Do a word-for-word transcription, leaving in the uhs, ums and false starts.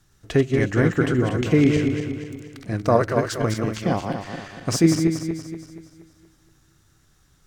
taking a drink or two on occasion, and thought it could explain the account. Now see,